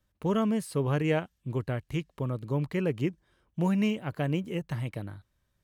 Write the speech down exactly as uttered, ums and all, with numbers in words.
ᱯᱚᱨᱟᱢᱮᱥ ᱥᱚᱵᱷᱟ ᱨᱮᱭᱟᱜ ᱜᱚᱴᱟ ᱴᱷᱤᱠ ᱯᱚᱱᱚᱛ ᱜᱚᱢᱠᱮ ᱞᱟᱹᱜᱤᱫ ᱢᱩᱦᱱᱤ ᱟᱠᱟᱱᱤᱡ ᱮ ᱛᱟᱦᱮᱸ ᱠᱟᱱᱟ ᱾